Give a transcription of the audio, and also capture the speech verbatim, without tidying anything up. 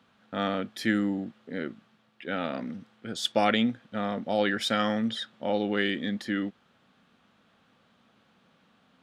uh, to uh, um, spotting um, all your sounds all the way into